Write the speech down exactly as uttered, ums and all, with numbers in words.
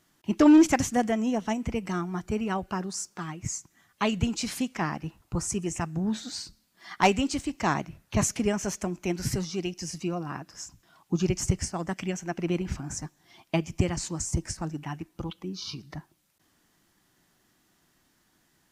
Então, o Ministério da Cidadania vai entregar um material para os pais a identificarem possíveis abusos, a identificarem que as crianças estão tendo seus direitos violados. O direito sexual da criança na primeira infância é de ter a sua sexualidade protegida.